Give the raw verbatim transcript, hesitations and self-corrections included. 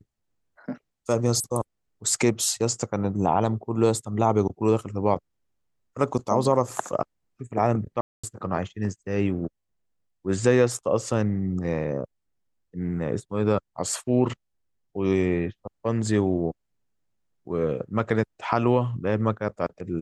فاهم يا اسطى؟ وسكيبس يا اسطى، كان العالم كله يا اسطى ملعبك وكله داخل في بعض. انا كنت عاوز اعرف اشوف العالم بتاعهم يا اسطى كانوا عايشين ازاي و... وازاي يا اسطى اصلا آه، ان اسمه ايه ده عصفور وشمبانزي و... ومكنة حلوى اللي هي المكنة بتاعت